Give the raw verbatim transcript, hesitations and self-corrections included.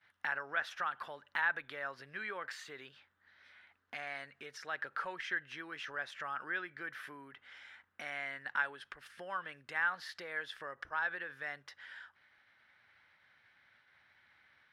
at a restaurant called Abigail's in New York City. And it's like a kosher Jewish restaurant, really good food. And I was performing downstairs for a private event